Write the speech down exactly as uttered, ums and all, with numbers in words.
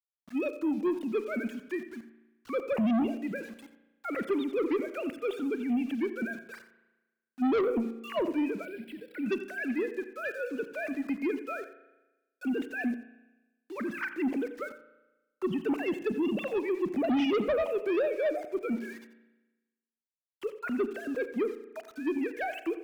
Understand that you